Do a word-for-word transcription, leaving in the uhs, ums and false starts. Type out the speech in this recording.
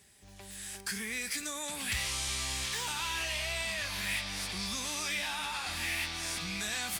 крикнув Алілуя, не